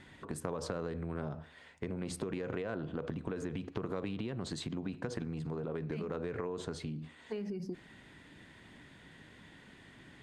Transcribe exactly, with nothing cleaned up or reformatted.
que está basada en una, en una historia real. La película es de Víctor Gaviria, no sé si lo ubicas, el mismo de La Sí, vendedora de rosas y... sí, sí, sí.